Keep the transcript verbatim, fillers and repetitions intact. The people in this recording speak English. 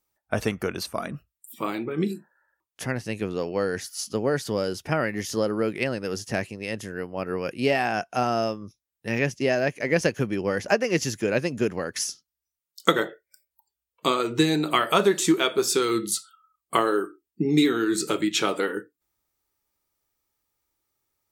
I think good is fine. Fine by me. I'm trying to think of the worst. The worst was Power Rangers to let a rogue alien that was attacking the engine room wonder what. Yeah, um, I guess. Yeah, that, I guess that could be worse. I think it's just good. I think good works. Okay. Uh, then our other two episodes are mirrors of each other.